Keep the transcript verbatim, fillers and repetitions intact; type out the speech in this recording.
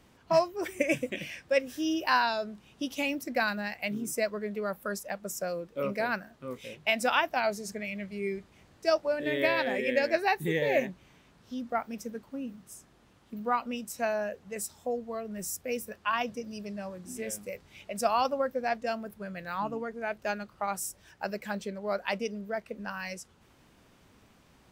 Hopefully. But he um, he came to Ghana and he said, we're going to do our first episode okay. in Ghana. Okay. And so I thought I was just going to interview dope women yeah, in Ghana, yeah, you know, because that's the yeah. thing. He brought me to the Queens. He brought me to this whole world and this space that I didn't even know existed. Yeah. And so all the work that I've done with women and all mm. the work that I've done across uh, the country and the world, I didn't recognize